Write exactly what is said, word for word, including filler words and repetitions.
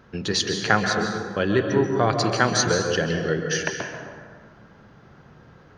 and District Council by Liberal Party Councillor Jenny Roach.